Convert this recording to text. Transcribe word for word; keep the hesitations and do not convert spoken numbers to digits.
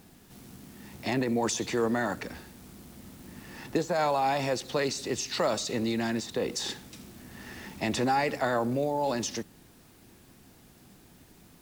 and a more secure America. This ally has placed its trust in the United States. And tonight, our moral and strategic